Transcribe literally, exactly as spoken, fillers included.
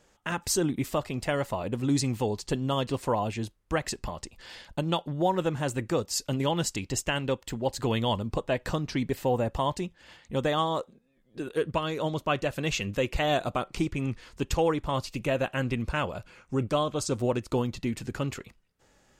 absolutely fucking terrified of losing votes to Nigel Farage's Brexit party. And not one of them has the guts and the honesty to stand up to what's going on and put their country before their party. You know, they are, by almost by definition, they care about keeping the Tory party together and in power, regardless of what it's going to do to the country.